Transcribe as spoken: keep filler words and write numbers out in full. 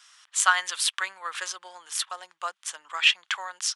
Signs of spring were visible in the swelling buds and rushing torrents.